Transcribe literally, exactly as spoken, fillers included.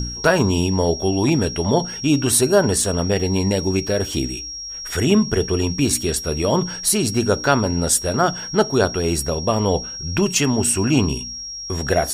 Тайни има около името му и досега не са намерени неговите архиви. В Рим, пред Олимпийския стадион, се издига каменна стена, на която е издълбано «Дуче Мусолини». В град